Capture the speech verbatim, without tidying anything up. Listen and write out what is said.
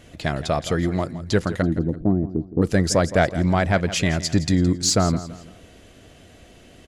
countertops, or you want different kinds of appliances or things like that, you might have a chance to do some